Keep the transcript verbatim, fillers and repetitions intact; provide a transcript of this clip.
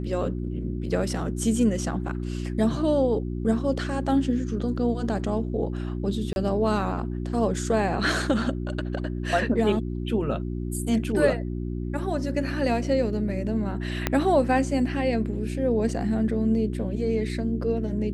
比较比较想要激进的想法。然后然后他当时是主动跟我打招呼，我就觉得哇，他好帅啊，完全被住了，吸住了。对，然后我就跟他聊一些有的没的嘛，然后我发现他也不是我想象中那种夜夜笙歌的那